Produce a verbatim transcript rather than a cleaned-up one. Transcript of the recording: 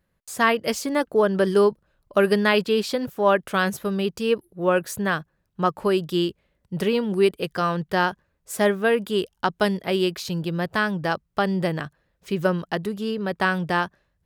side ꯑꯁꯤꯅ ꯀꯣꯟꯕ ꯂꯨꯞ, ꯑꯣꯔꯒꯅꯥꯏꯖꯦꯁꯟ ꯐꯣꯔ ꯇ꯭ꯔꯥꯟꯁꯐꯣꯔꯃꯦꯇꯤꯚ ꯋꯥꯔꯛꯁꯅ ꯃꯈꯣꯏꯒꯤ ꯗ꯭ꯔꯤꯝꯋꯤꯊ ꯑꯦꯀꯥꯎꯟꯠꯇ ꯁꯔꯚꯔꯒꯤ ꯑꯄꯟ ꯑꯌꯦꯛꯁꯤꯡꯒꯤ ꯃꯇꯥꯡꯗ ꯄꯟꯗꯅ ꯐꯤꯚꯝ ꯑꯗꯨꯒꯤ ꯃꯇꯥꯡꯗ